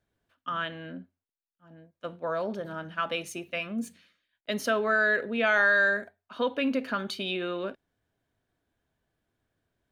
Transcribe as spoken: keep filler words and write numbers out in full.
on on the world and on how they see things. And so we're we are hoping to come to you